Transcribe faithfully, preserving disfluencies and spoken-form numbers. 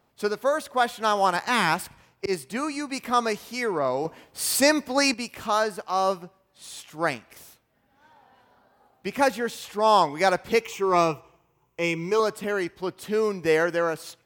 So the first question I want to ask is, do you become a hero simply because of strength? Because you're strong. We got a picture of a military platoon there. They're a